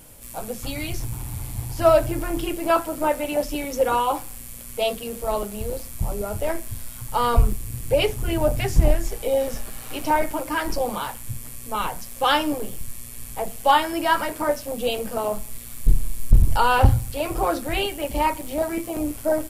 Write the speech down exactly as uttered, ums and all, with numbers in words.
of the series. So if you've been keeping up with my video series at all, thank you for all the views, all you out there. Um, basically what this is, is the Atari Punk Console mod. Mods. Finally. I finally got my parts from Jameco. Uh, Jameco is great. They package everything perfect.